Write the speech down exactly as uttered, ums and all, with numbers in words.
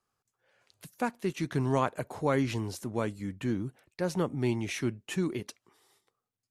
The fact that you can write equations the way you do does not mean you should to it.